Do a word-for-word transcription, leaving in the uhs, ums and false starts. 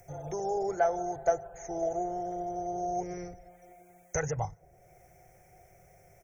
वद्दू लौ तकफुरून। तर्जुमा।